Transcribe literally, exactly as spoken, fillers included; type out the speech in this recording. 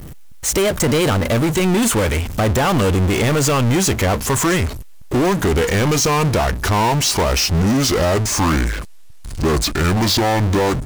Stay up to date on everything newsworthy by downloading the Amazon Music app for free. Or go to amazon dot com slash news ad free. That's amazon dot